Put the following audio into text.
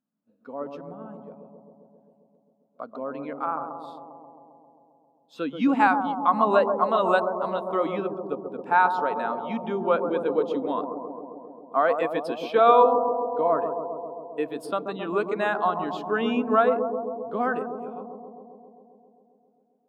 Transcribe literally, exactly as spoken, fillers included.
Guard your mind, y'all, by guarding your eyes. So you have, I'm gonna let, I'm gonna let, I'm gonna throw you the, the, the pass right now. You do what with it what you want. All right. If it's a show, guard it. If it's something you're looking at on your screen, right, guard it.